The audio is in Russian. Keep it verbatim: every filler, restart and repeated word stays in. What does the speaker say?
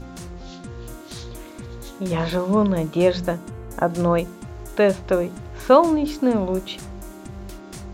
Я живу, надежда, одной тестовый солнечный луч.